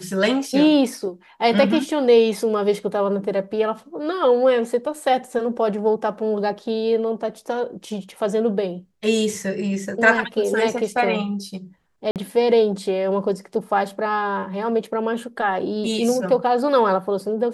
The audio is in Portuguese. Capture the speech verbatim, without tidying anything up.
silêncio? Isso. Aí até Uhum. questionei isso uma vez que eu estava na terapia. Ela falou: Não, é, você tá certo, você não pode voltar para um lugar que não tá te, tá- te, te fazendo bem. Isso, isso. O Não é tratamento que, dos não é silêncio é questão. diferente. É diferente, é uma coisa que tu faz para realmente para machucar. E, e no Isso. teu caso, não. Ela falou assim: não